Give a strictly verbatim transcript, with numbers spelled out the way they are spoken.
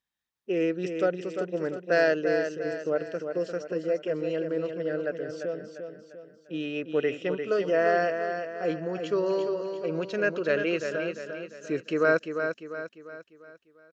He visto hartos documentales, he visto hartas cosas hasta allá que a mí al menos me llaman la atención. Y por ejemplo, ya hay mucho, hay mucha naturaleza. Si es que vas